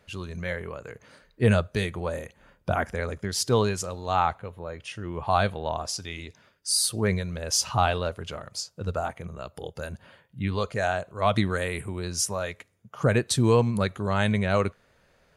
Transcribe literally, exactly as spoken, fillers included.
Julian Merryweather in a big way back there. Like there still is a lack of like true high velocity, swing and miss, high leverage arms at the back end of that bullpen. You look at Robbie Ray, who is like, credit to him, like grinding out